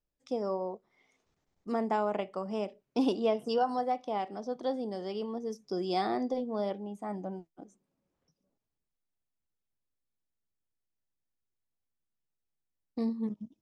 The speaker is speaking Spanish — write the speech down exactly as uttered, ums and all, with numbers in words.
quedó mandado a recoger. Y así vamos a quedar nosotros si no seguimos estudiando y modernizándonos. Ujú.